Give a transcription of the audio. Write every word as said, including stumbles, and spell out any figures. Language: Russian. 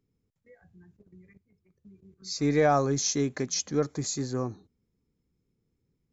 сериал ищейка четвертый сезон